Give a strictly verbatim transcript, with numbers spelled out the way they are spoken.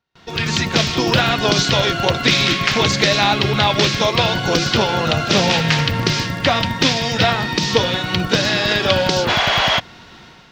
Si capturado estoy por ti, pues que la luna ha vuelto loco el corazón. Capturado entero.